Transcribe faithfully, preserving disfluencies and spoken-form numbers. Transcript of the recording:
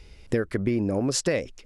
There could be no mistake.